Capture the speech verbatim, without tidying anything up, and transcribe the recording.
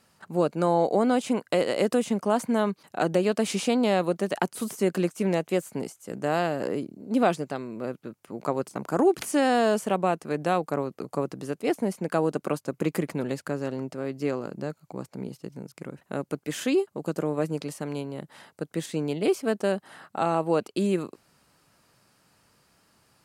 Вот, но он очень, это очень классно дает ощущение вот это отсутствия коллективной ответственности, да, неважно, там, у кого-то там коррупция срабатывает, да, у кого-то, у кого-то безответственность, на кого-то просто прикрикнули и сказали, не твое дело, да, как у вас там есть один из героев. Подпиши, у которого возникли сомнения, подпиши, не лезь в это, а, вот, и